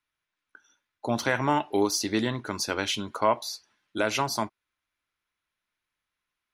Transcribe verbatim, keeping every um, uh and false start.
Contrairement au Civilian Conservation Corps, l'agence emploie